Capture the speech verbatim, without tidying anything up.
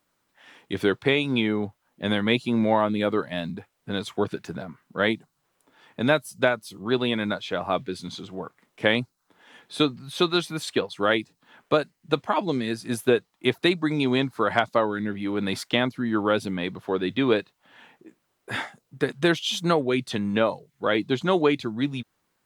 If they're paying you and they're making more on the other end, then it's worth it to them, right? And that's that's really in a nutshell how businesses work, okay? So so there's the skills, right? But the problem is, is that if they bring you in for a half hour interview and they scan through your resume before they do it, th- there's just no way to know, right? There's no way to really